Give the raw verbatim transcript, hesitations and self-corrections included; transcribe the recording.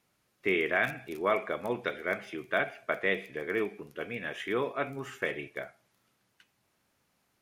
Teheran, igual que moltes grans ciutats, pateix de greu contaminació atmosfèrica.